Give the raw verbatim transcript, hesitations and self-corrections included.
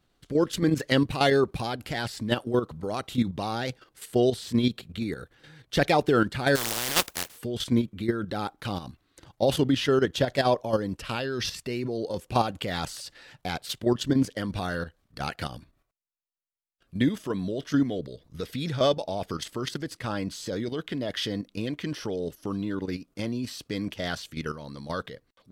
Sportsman's Empire Podcast Network, brought to you by Full Sneak Gear. Check out their entire lineup at full sneak gear dot com. Also be sure to check out our entire stable of podcasts at sportsmans empire dot com. New from Moultrie Mobile, the Feed Hub offers first-of-its-kind cellular connection and control for nearly any spin cast feeder on the market.